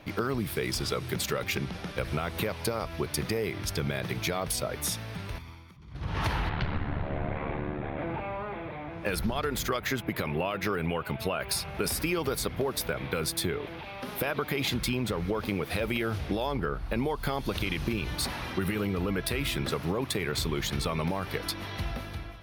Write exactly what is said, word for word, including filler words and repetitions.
The early phases of construction have not kept up with today's demanding job sites. As modern structures become larger and more complex, the steel that supports them does too. Fabrication teams are working with heavier, longer, and more complicated beams, revealing the limitations of rotator solutions on the market.